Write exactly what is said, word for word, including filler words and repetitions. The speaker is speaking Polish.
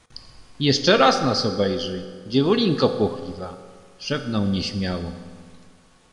Jeszcze raz nas obejrzyj, dziewulinko płochliwa! — szepnął nieśmiało.